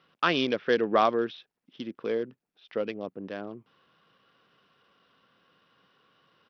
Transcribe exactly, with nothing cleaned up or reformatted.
I ain't afraid of robbers, he declared, strutting up and down.